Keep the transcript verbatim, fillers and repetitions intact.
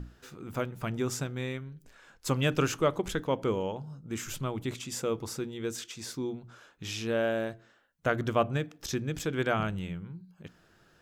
Fandil jsem jim. Co mě trošku jako překvapilo, když už jsme u těch čísel, poslední věc k číslům, že tak dva dny, tři dny před vydáním